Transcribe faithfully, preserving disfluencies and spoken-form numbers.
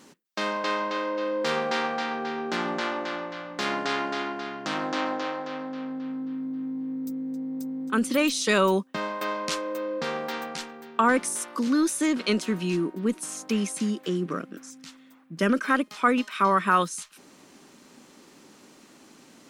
On today's show, our exclusive interview with Stacey Abrams, Democratic Party powerhouse,